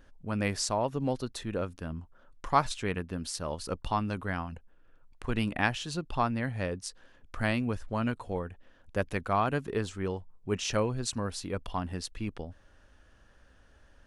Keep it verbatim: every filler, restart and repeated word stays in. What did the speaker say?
when they saw the multitude of them, prostrated themselves upon the ground, putting ashes upon their heads, praying with one accord, that the God of Israel would show his mercy upon his people.